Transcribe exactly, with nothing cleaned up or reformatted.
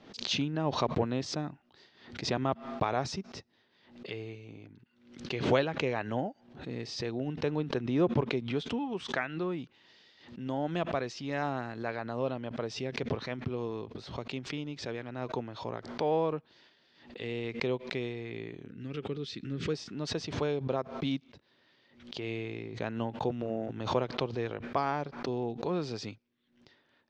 china o japonesa que se llama Parasite, eh, que fue la que ganó, eh, según tengo entendido, porque yo estuve buscando y no me aparecía la ganadora. Me aparecía que, por ejemplo, pues Joaquín Phoenix había ganado como mejor actor. Eh, creo que no recuerdo si no fue, no sé si fue Brad Pitt que ganó como mejor actor de reparto, cosas así.